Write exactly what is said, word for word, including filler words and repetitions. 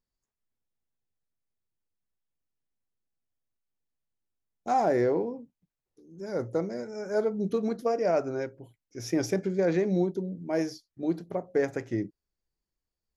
Ah, eu é, também era tudo muito variado, né? Porque assim, eu sempre viajei muito, mas muito para perto aqui.